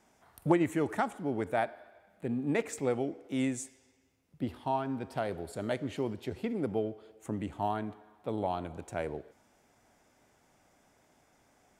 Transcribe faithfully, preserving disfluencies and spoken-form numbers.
When you feel comfortable with that, the next level is behind the table. So making sure that you're hitting the ball from behind the line of the table.